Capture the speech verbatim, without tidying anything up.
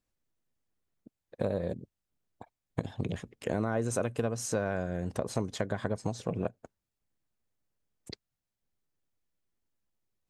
آه، الله يخليك. انا عايز اسالك كده بس، آه، انت اصلا بتشجع حاجه في مصر ولا لا؟